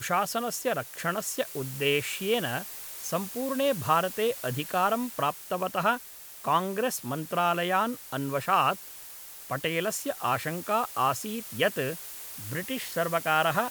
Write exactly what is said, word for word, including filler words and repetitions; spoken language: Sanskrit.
सुशासनस्य रक्षणस्य उद्देश्येन सम्पूर्णे भारते अधिकारं प्राप्तवतः काङ्ग्रेस् मन्त्रालयान् अन्वशात्, पटेलस्य आशङ्का आसीत् यत् ब्रिटिश् सर्वकारः